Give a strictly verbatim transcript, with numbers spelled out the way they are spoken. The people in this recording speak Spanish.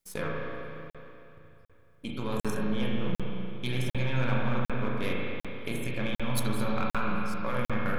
cero. Y tú vas descendiendo y le está camino de la muerte porque este camino se usaba antes. Ahora hay una